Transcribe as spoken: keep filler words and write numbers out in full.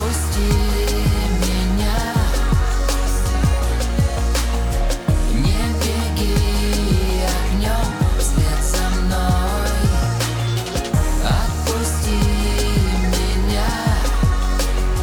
Пусти меня, не беги огнем вслед за мной. Отпусти.